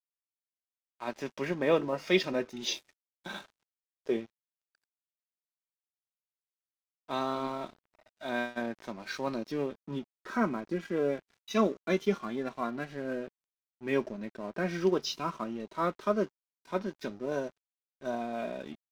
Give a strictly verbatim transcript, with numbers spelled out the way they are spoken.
啊，这不是没有那么非常的低。对。啊，呃，怎么说呢？就你看吧，就是像我 I T 行业的话，那是没有国内高。但是如果其他行业，它它的它的整个呃